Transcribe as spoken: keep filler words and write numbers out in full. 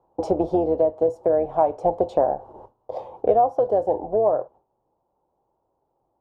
to be heated at this very high temperature. It also doesn't warp.